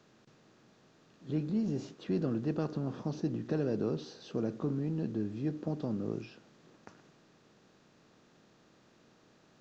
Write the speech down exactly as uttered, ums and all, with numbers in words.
L'église est située dans le département français du Calvados, sur la commune de Vieux-Pont-en-Auge.